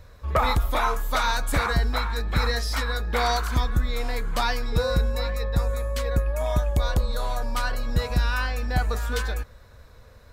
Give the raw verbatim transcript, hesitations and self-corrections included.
Big four five, tell that nigga get that shit up. Dogs hungry and they biting, little nigga don't get bit apart. Body almighty nigga, I ain't never switch up.